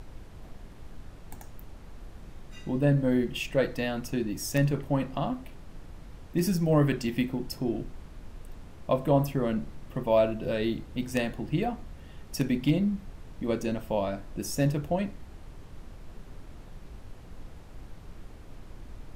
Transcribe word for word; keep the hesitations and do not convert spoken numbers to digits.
We'll then move straight down to the center point arc. This is more of a difficult tool. I've gone through and provided an example here. To begin, you identify the center point.